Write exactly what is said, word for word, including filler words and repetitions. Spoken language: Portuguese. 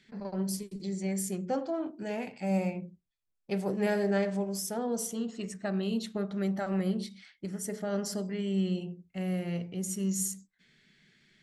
vamos se dizer assim, tanto, né, é, evo- na, na evolução, assim, fisicamente quanto mentalmente, e você falando sobre é, esses